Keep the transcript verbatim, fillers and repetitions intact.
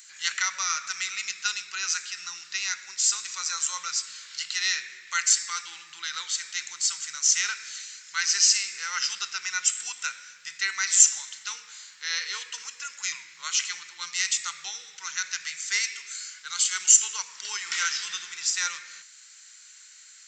e acaba também limitando a empresa que não tem a condição de fazer as obras, de querer participar do, do leilão sem ter condição financeira, mas esse ajuda também na disputa de ter mais desconto. Então, é, eu estou muito tranquilo, eu acho que o ambiente está bom, o projeto é bem feito, nós tivemos todo o apoio e ajuda do Ministério